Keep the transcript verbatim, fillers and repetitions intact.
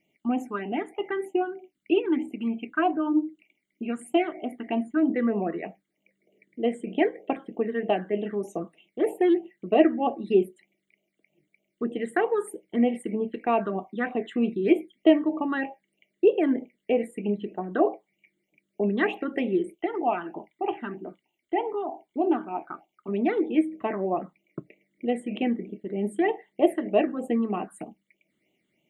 muestra en esta canción y en el significado yo sé esta canción de memoria. La siguiente particularidad del ruso es el verbo есть. Utilizamos en el significado я хочу есть, tengo comer, y en el significado у меня что-то есть, tengo algo. Por ejemplo, tengo una vaca, у меня есть корова. La siguiente diferencia es el verbo заниматься.